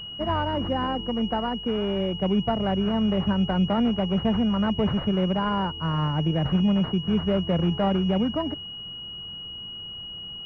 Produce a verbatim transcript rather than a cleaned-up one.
Ara ja comentava que, que avui parlaríem de Sant Antoni, que aquesta setmana pues, se celebra a diversos municipis del territori. I avui concretament